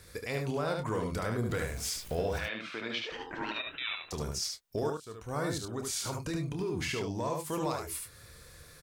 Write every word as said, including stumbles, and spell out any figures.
and lab-grown diamond bands, all hand-finished excellence. Or surprise her with something blue she'll love for life.